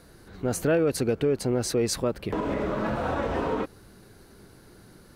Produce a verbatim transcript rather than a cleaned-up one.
настраиваются, готовятся на свои схватки.